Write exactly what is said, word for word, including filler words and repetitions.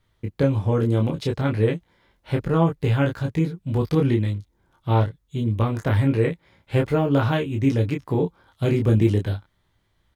ᱢᱤᱫᱴᱟᱝ ᱦᱚᱲ ᱧᱟᱢᱚᱜ ᱪᱮᱛᱟᱱ ᱨᱮ ᱦᱮᱯᱨᱟᱣ ᱴᱮᱸᱦᱟᱰ ᱠᱷᱟᱹᱛᱤᱨ ᱵᱚᱛᱚᱨ ᱞᱤᱱᱟᱹᱧ ᱟᱨ ᱤᱧ ᱵᱟᱝ ᱛᱟᱦᱮᱱ ᱨᱮ ᱦᱮᱯᱨᱟᱣ ᱞᱟᱦᱟ ᱤᱫᱤ ᱞᱟᱹᱜᱤᱫ ᱠᱚ ᱟᱹᱨᱤᱵᱟᱸᱫᱤ ᱞᱮᱫᱟ ᱾